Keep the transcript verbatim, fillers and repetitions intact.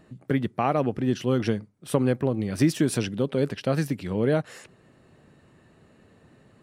príde pár alebo príde človek, že som neplodný a zisťuje sa, že kto to je, tak štatistiky hovoria,